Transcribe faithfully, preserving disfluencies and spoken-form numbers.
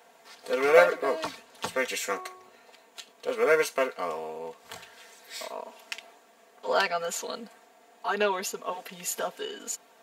Does whatever. Oh, Sprite just shrunk. Does whatever Sprite. Oh. Oh. Lag on this one. I know where some O P stuff is.